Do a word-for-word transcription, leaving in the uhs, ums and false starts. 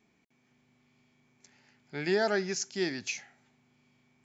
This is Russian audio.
лера яскевич